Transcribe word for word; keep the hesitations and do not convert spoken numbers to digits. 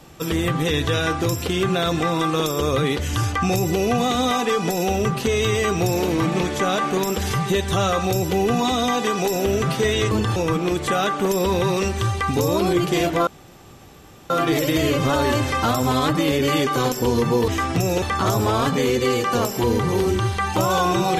ভেজা দক্ষিণামলয় মহুয়ার মুখে মনুচাটন হেথা মহুয়ার মুখে মনুচাটন বনকে বলে রে ভাই আমাদের তপবন আমাদের তপবন।